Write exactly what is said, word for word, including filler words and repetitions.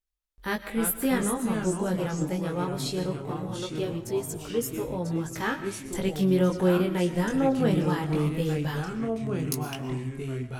Akristiano mabungwagira muthenya wa guciarwo kwa muhonokia witu Yesu Kristo o mwaka tariki mirongo iri na ithano mweri wa Dithemba.